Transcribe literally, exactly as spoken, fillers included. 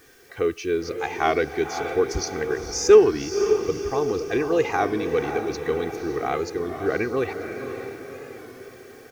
coaches. I had a good support system and a great facility, but the problem was I didn't really have anybody that was going through what I was going through. I didn't really have